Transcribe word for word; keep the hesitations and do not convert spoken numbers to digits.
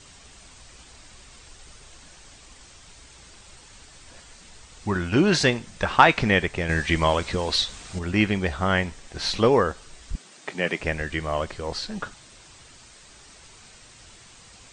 We're losing the high kinetic energy molecules. We're leaving behind the slower kinetic energy molecules.